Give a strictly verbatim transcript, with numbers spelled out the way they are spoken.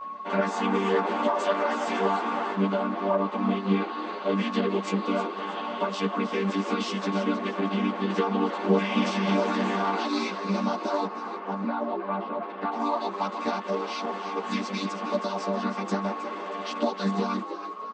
Красивее глаза красиво, недавно поворотом мне, видя в общем-то, больших претензий защите, наверное, предъявить нельзя, но вот ой, серьезно, намотал, погнал, прошел, кого подкатываешь, здесь ведь пытался уже хотя бы что-то сделать.